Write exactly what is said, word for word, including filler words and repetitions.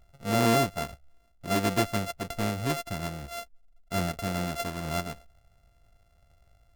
Moreover, there was a difference between his tones and the tones of another.